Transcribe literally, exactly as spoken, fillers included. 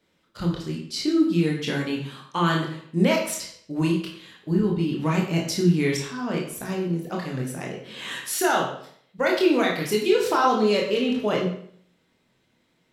complete two-year journey. On next week, we will be right at two years. How exciting is, okay, I'm excited. So, breaking records. If you follow me at any point